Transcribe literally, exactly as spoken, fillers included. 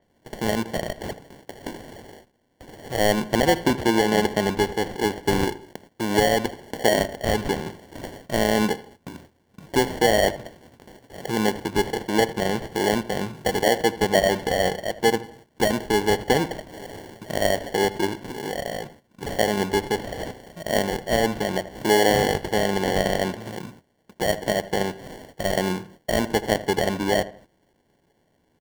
And then, and another feature in independent business is the red set engine. And this set limits the business resistance, for instance, but it also provides a, a bit of bench resistance. Uh, so if you're uh, setting the business uh, edge and the floor, turning around, that happens, and unprotected M D F